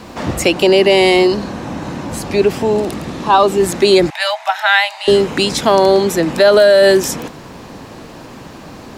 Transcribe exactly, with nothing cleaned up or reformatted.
taking it in. It's beautiful houses being built behind me, beach homes and villas.